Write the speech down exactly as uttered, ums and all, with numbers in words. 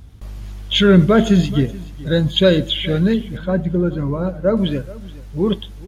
Дшырымбацызгьы, рынцәа иҭшәаны ихадгылаз ауаа ракәзар, урҭ